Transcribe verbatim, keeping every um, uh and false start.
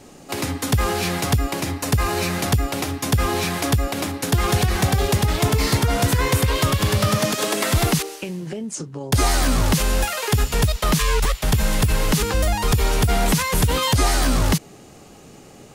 Invincible.